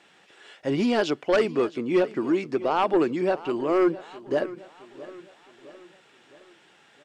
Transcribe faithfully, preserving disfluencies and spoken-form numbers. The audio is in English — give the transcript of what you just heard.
And he has a playbook, and you have to read the Bible, and you have to learn that